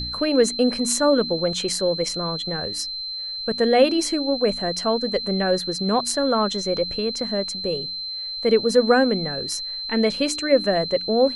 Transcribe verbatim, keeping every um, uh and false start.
Queen was inconsolable when she saw this large nose, but the ladies who were with her told her that the nose was not so large as it appeared to her to be, that it was a Roman nose, and that history averred that all